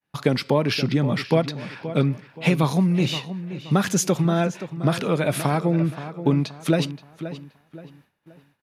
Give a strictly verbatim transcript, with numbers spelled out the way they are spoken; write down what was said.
Mach gern Sport, ich studiere mal Sport. Ähm, hey, warum nicht? Macht es doch mal, macht eure Erfahrungen und vielleicht